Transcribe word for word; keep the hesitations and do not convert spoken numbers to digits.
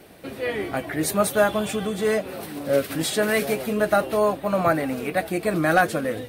আর Christmas তো এখন শুধু যে খ্রিস্টানরাই কেক কিনবে তার তো কোনো মানে নেই, এটা কেকের মেলা চলে।